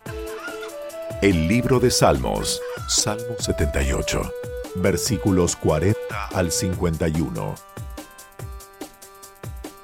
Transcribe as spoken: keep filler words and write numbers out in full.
El libro de Salmos, Salmo setenta y ocho, versículos cuarenta al cincuenta y uno.